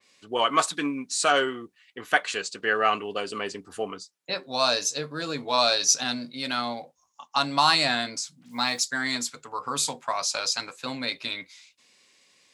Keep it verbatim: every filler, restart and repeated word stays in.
Well, it must have been so infectious to be around all those amazing performers. It was. It really was. And, you know, on my end, my experience with the rehearsal process and the filmmaking,